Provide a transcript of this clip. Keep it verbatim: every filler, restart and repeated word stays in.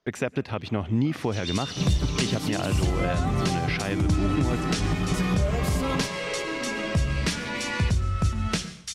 Accepted habe ich noch nie vorher gemacht. Ich habe mir also äh, so eine Scheibe Buchenholz